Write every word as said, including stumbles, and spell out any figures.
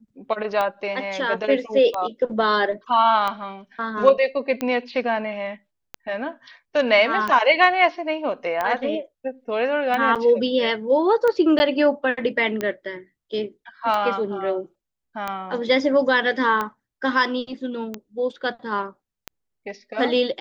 पड़ जाते हैं, अच्छा, गदर फिर टू से का। एक बार। हाँ हाँ। हाँ वो हाँ। देखो कितने अच्छे गाने हैं, है ना। तो नए में हाँ। सारे गाने ऐसे नहीं होते यार, अरे थोड़े थोड़े गाने हाँ, अच्छे वो भी होते है, हैं। वो तो सिंगर के ऊपर डिपेंड करता है कि किसके हाँ सुन रहे हाँ। हो। अब हाँ। जैसे वो गाना था, कहानी सुनो, वो उसका था, किसका? खलील